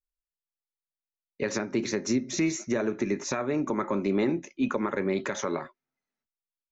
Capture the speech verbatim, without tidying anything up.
Els antics egipcis ja l'utilitzaven com a condiment i com a remei casolà.